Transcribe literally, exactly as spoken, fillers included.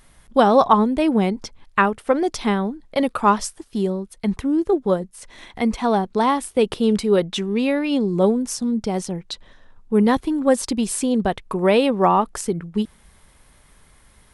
Well, on they went, out from the town, and across the fields, and through the woods, until at last they came to a dreary, lonesome desert, where nothing was to be seen but grey rocks and weeds.